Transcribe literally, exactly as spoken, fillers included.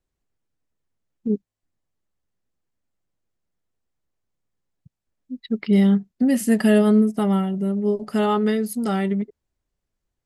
Çok iyi. Ve sizin karavanınız da vardı. Bu karavan mevzusunu da ayrı bir